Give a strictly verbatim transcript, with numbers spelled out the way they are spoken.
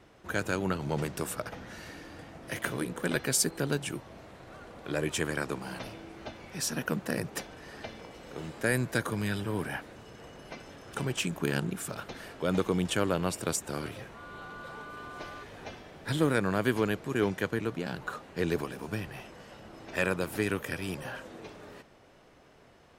toccata una un momento fa. Ecco, in quella cassetta laggiù. La riceverà domani e sarà contenta. Contenta come allora. Come cinque anni fa, quando cominciò la nostra storia. Allora non avevo neppure un capello bianco e le volevo bene. Era davvero carina.